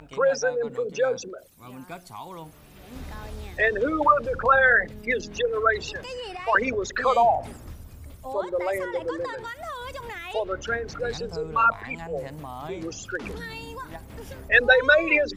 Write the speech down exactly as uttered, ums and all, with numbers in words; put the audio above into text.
prison and for judgment. Rồi mình kết sổ luôn. And who will declare his generation? For he was cut off from the land of the living. For the transgressions of my people he was stricken. And they made his